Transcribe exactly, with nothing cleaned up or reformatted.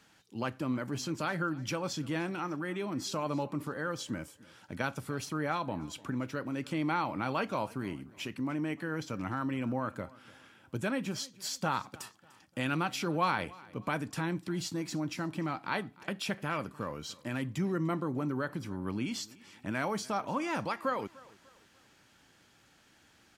Liked them ever since I heard Jealous Again on the radio and saw them open for Aerosmith. I got the first three albums pretty much right when they came out, and I like all three, Shakin' Moneymaker, Southern Harmony, and Amorica. But then I just stopped, and I'm not sure why, but by the time Three Snakes and One Charm came out, I, I checked out of the Crowes, and I do remember when the records were released, and I always thought, oh yeah, Black Crowes.